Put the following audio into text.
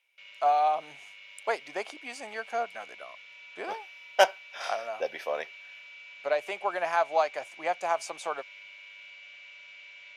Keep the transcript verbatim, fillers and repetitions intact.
Um, wait, do they keep using your code? No, they don't. Do they? I don't know. That'd be funny. But I think we're gonna have like a. We have to have some sort of